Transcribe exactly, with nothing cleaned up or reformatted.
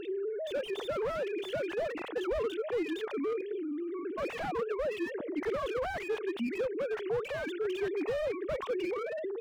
On tablet devices, you can also access the detailed weather forecast for a certain day by clicking on it.